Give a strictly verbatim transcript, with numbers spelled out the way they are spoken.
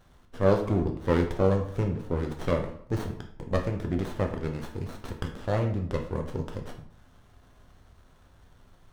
Charles Gould was very tall and thin for his size, listened, but nothing could be discovered in his face except inclined and deferential attention.